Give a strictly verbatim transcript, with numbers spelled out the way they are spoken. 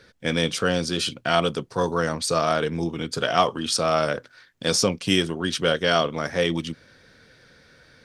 and then transition out of the program side and moving into the outreach side. And some kids would reach back out and like, hey, would you